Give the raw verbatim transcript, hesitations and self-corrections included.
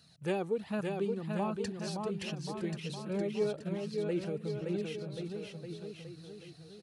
There would have there been would a marked distinction between his earlier and his later completions.